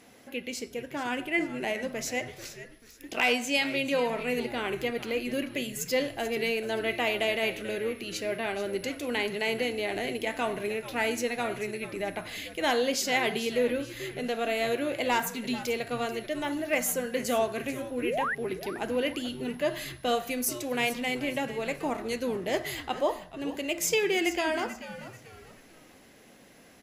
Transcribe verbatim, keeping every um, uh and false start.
കിട്ടി. ശരിക്കും അത് കാണിക്കണുണ്ടായിരുന്നു, പക്ഷേ ട്രൈ ചെയ്യാൻ വേണ്ടി ഓർഡർ ചെയ്തിൽ കാണിക്കാൻ പറ്റില്ല. ഇതൊരു പേസ്റ്റൽ അങ്ങനെ നമ്മുടെ ടൈഡൈഡ് ആയിട്ടുള്ളൊരു ടീഷർട്ടാണ് വന്നിട്ട് ടു നയൻറ്റി നയൻ്റെ തന്നെയാണ്. എനിക്ക് ആ കൗണ്ടറിൽ ട്രൈ ചെയ്യുന്ന കൗണ്ടറിൽ നിന്ന് കിട്ടിയതാട്ടോ. എനിക്ക് നല്ല ഇഷ്ടമായി. അടിയിലൊരു എന്താ പറയുക ഒരു എലാസ്റ്റിക് ഡീറ്റെയിലൊക്കെ വന്നിട്ട് നല്ല രസമുണ്ട്. ജോഗറിൻ്റെ ഒക്കെ കൂടിയിട്ട് പൊളിക്കും. അതുപോലെ ടീ നമുക്ക് പെർഫ്യൂംസ് ടു നയൻറ്റി നയൻ്റെ ഉണ്ട്, അതുപോലെ കുറഞ്ഞതും ഉണ്ട്. അപ്പോൾ നമുക്ക് നെക്സ്റ്റ് വീഡിയോയിൽ കാണാം.